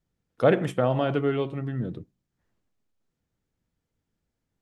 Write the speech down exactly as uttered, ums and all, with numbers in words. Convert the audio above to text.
Garipmiş, ben Almanya'da böyle olduğunu bilmiyordum.